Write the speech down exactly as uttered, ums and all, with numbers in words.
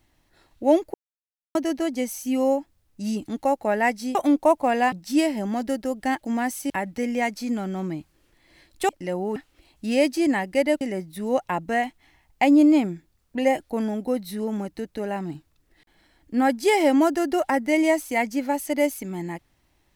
Wo mɔdodo dzesiwo yi ŋkɔkɔ la dzi. Tso ŋkɔkɔ la dziehe mɔdodo gã Kumasi adelia dzi nɔnɔme. Tso le wo yi dzi nage ɖe le duwo abe Enyinim kple Konongo duwo me toto la me. Nɔ dziehe mɔdodo adelia sia dzi va se ɖe esime na